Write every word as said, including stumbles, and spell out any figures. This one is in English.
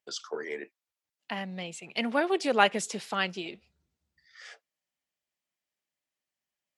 was created. Amazing. And where would you like us to find you?